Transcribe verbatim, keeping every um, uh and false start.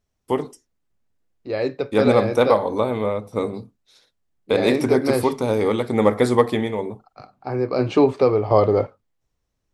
فورت. يعني انت يا ابني بتلعب انا يعني متابع انت والله ما ت... يعني يعني انت اكتب هيكتور ماشي. فورت هيقول لك ان مركزه باك يمين والله. هنبقى نشوف طب الحوار ده.